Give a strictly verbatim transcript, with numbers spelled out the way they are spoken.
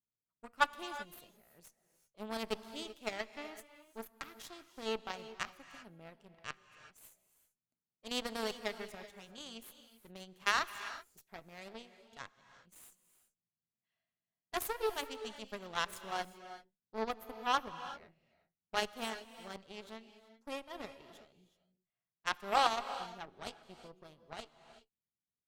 were Caucasian singers, and one of the key characters was actually played by an African-American actress. And even though the characters are Chinese, the main cast is primarily Japanese. Now some of you might be thinking for the last one, well, what's the problem here? Why can't one Asian play another Asian? After all, when you have white people playing white